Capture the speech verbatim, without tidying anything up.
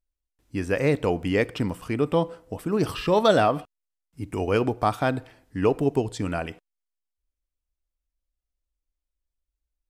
יזהה את האובייקט שמפחיד אותו, או אפילו יחשוב עליו, יתעורר בו פחד לא פרופורציונלי.